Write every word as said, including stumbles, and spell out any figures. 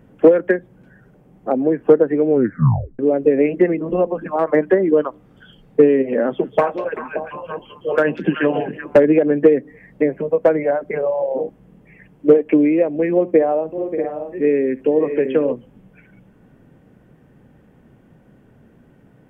fuertes, a muy fuertes, así como durante veinte minutos aproximadamente, y bueno, eh, a su paso una institución prácticamente en su totalidad quedó destruida, muy golpeada, eh, todos los techos